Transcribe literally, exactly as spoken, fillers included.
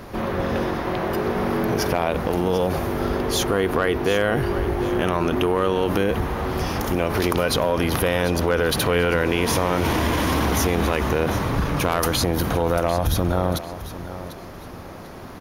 It's got a little scrape right there and on the door a little bit. You know, pretty much all these vans, whether it's Toyota or Nissan, it seems like the driver seems to pull that off somehow.